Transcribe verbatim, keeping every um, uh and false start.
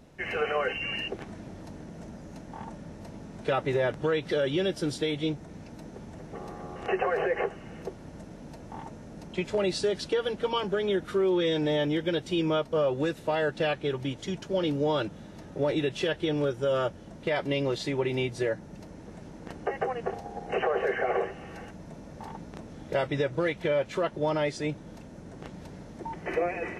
To the north. Copy that. Break uh, units and staging. two twenty-six. two twenty-six. Kevin, come on, bring your crew in, and you're going to team up uh, with Fire Attack. It'll be two twenty-one. I want you to check in with uh, Captain English, see what he needs there. two twenty-six, copy. Copy that. Break uh, truck one, I see. Go ahead.